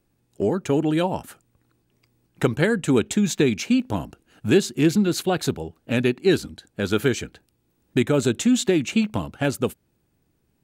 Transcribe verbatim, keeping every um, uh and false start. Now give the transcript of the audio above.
or totally off. Compared to a two-stage heat pump, this isn't as flexible and it isn't as efficient, because a two-stage heat pump has the